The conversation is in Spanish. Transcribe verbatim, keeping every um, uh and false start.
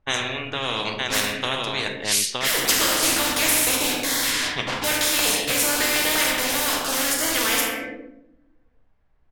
En el mundo, en, en toda tu vida, en toda tu vida. Digo que sí, porque eso me viene a la mente como, como los animales.